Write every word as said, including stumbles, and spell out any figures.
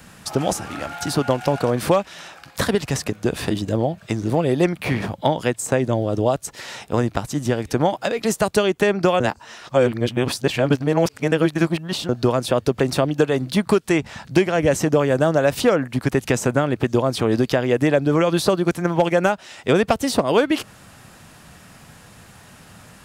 Justement, ça a eu un petit saut dans le temps encore une fois. Très belle casquette d'œuf évidemment. Et nous avons les L M Q en red side en haut à droite. Et on est parti directement avec les starter items Doran. Je fais un peu de mélange. Doran sur la top lane, sur la middle lane. Du côté de Gragas et d'Oriana, on a la fiole du côté de Kassadin. L'épée de Doran sur les deux carry A D. L'âme de voleur du sort du côté de Morgana. Et on est parti sur un Rubik.